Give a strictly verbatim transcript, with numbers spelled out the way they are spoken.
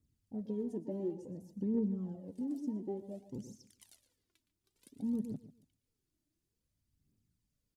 Okay, these are bags, and it's very narrow. I've never seen a bag like this. Look.